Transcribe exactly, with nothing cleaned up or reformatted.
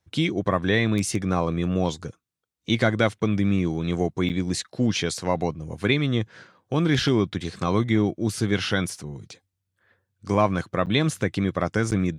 управляемый сигналами мозга. И когда в пандемию у него появилась куча свободного времени, он решил эту технологию усовершенствовать. Главных проблем с такими протезами